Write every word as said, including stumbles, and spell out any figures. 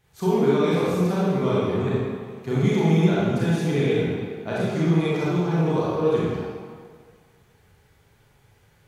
서울 외곽에서 승차를 불가하기 때문에 경기도민이나 인천 시민에게는 아직 교통의 가속 활용도가 떨어집니다.